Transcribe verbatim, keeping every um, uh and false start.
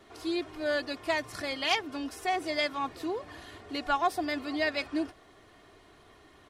Équipe de quatre élèves, donc seize élèves en tout. Les parents sont même venus avec nous.